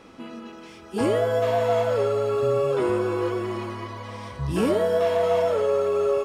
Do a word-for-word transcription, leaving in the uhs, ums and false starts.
You, you.